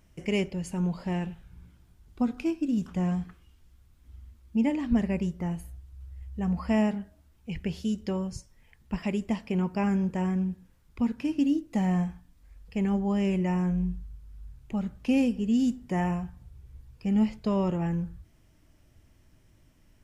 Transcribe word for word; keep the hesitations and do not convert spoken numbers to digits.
secreto esa mujer. ¿Por qué grita? Mirá las margaritas, la mujer, espejitos, pajaritas que no cantan. ¿Por qué grita? Que no vuelan. ¿Por qué grita? Que no estorban.